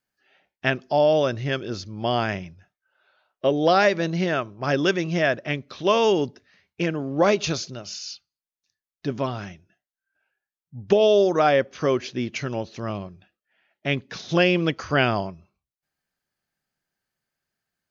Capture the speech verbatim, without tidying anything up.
and all in him is mine. Alive in him, my living head, and clothed in righteousness divine. Bold I approach the eternal throne and claim the crown